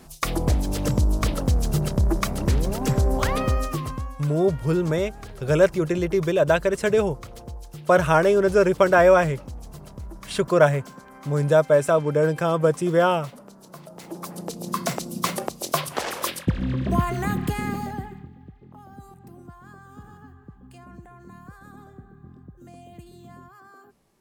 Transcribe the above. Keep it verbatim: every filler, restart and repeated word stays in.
मूं भुल में ग़लति यूटिलिटी बिल अदा करे छॾियो हो, पर हाणे ई उन जो रिफंड आयो आहे। शुकुर आहे, मुंहिंजा पैसा ॿुॾण खां बची विया।